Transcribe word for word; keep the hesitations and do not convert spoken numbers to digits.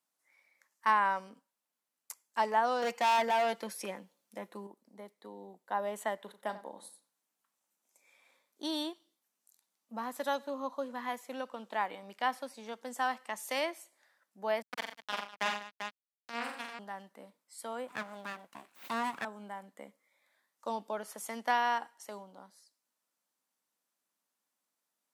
um, al lado de cada lado de tu sien, de tu, de tu cabeza, de tus tempos. Y vas a cerrar tus ojos y vas a decir lo contrario. En mi caso, si yo pensaba escasez, voy a decir abundante. Soy abundante. Soy abundante. Como por sesenta segundos.